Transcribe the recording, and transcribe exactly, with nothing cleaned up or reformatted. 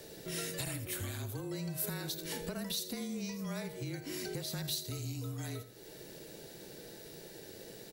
And I'm traveling fast, but I'm staying right here. Yes, I'm staying right